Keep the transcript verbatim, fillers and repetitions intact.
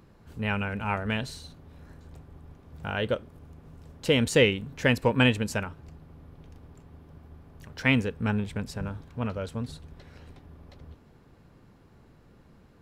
now known R M S. Uh, you got T M C, Transport Management Center. Or Transit Management Center, one of those ones.